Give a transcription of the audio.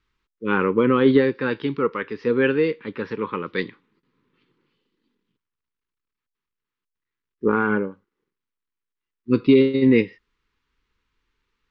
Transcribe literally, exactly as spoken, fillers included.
Claro, bueno, ahí ya cada quien, pero para que sea verde hay que hacerlo jalapeño. Claro, no tienes.